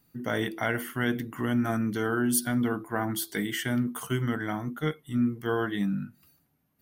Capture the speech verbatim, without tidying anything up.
by Alfred Grenander's underground station Krümelanke in Berlin.